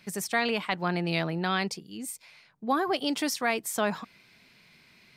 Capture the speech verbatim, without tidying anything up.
because Australia had one in the early nineties. Why were interest rates so high?